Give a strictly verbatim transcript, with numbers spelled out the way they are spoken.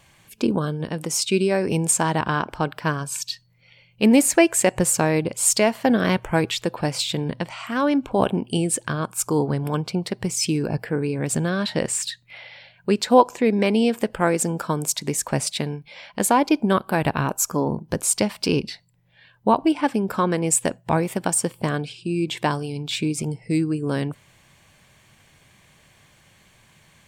fifty-one of the Studio Insider Art Podcast. In this week's episode, Steph and I approach the question of how important is art school when wanting to pursue a career as an artist. We talk through many of the pros and cons to this question, as I did not go to art school, but Steph did. What we have in common is that both of us have found huge value in choosing who we learn from.